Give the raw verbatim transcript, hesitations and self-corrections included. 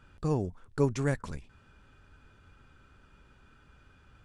Go, go directly.